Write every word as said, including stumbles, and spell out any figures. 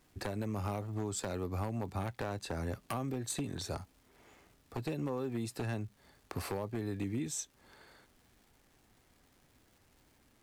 Chaitanya Mahaprabhu Sarvabhauma Bhattacharya om velsignelser. På den måde viste han på forbilledlig vis,